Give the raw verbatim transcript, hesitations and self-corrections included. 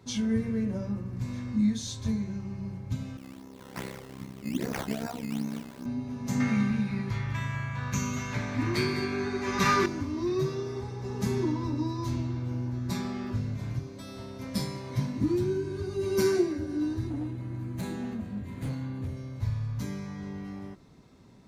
dreaming of you still. You got me.